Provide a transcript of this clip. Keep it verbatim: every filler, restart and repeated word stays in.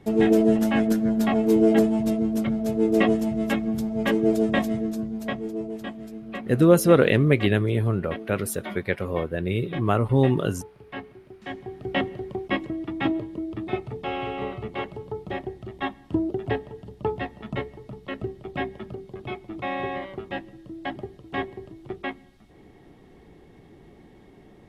އެދުވަސްވަރު އެންމެ ގިނަމީހުން ޑޮކްޓަރ ސެޓިފިކޭޓު ހޯދަނީ މަރްޙޫމް